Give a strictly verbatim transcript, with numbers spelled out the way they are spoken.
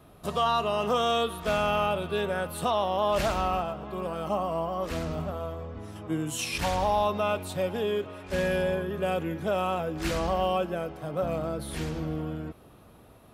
Xudadan öz dərdinə çarə durayağım, üz şamə çevir eylərinə yaya təvəssül.